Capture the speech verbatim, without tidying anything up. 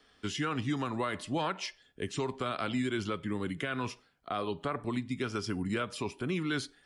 La organización Human Rights Watch exhorta a líderes latinoamericanos a adoptar políticas de seguridad sostenibles